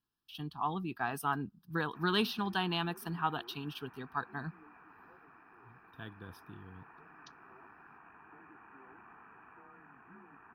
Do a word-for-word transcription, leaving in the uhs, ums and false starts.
to all of you guys on real relational dynamics and how that changed with your partner. Tag Dusty.